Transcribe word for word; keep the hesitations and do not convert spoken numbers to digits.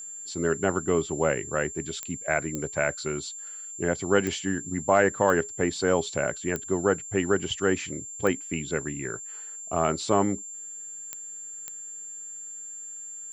and there it never goes away, right? They just keep adding the taxes. You have to register. We buy a car, you have to pay sales tax. You have to go reg- pay registration plate fees every year. Uh, and some